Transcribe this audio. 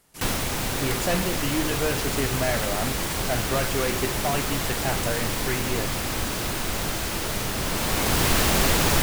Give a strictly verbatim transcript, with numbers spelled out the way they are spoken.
He attended the University of Maryland and graduated Phi Beta Kappa in three years.